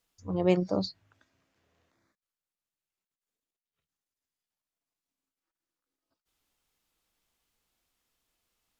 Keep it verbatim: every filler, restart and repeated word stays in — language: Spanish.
en eventos.